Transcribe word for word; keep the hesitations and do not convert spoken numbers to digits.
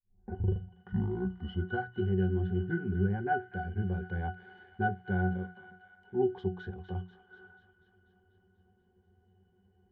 Se tähtihedelmä on siellä hyllyllä ja näyttää hyvältä ja näyttää luksukselta.